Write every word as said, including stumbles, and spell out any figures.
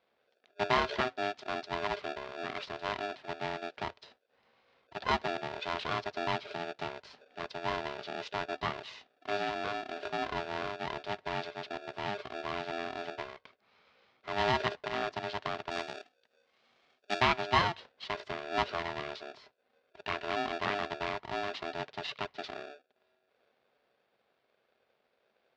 Scepticism.